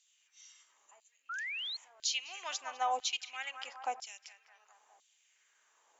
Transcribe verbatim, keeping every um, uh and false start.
Чему можно научить маленьких котят?